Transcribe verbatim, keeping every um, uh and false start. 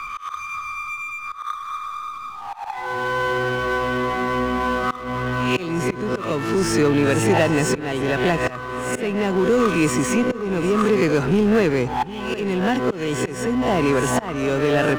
El Instituto Confucio Universidad Nacional de La Plata se inauguró el diecisiete de noviembre de dos mil nueve en el marco del sesenta aniversario de la República.